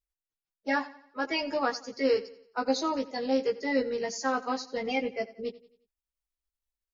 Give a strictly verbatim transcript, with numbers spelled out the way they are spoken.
jah, ma teen kõvasti tööd, aga soovitan leida töö, millest saad vastu energiat mit-